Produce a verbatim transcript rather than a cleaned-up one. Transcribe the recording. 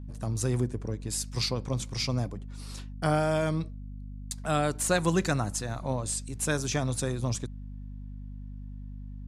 там заявити про якесь, про що, про, про що-небудь. Е, е, це велика нація, ось, і це, звичайно, це, знову ж таки,